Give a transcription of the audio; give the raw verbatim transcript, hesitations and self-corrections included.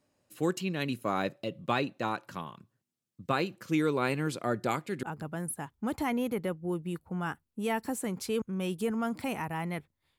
fourteen ninety-five at Byte dot com. Byte clear liners are Doctor A gabansa, mutane da dabbobi kuma ya kasance mai girman kai a ranar.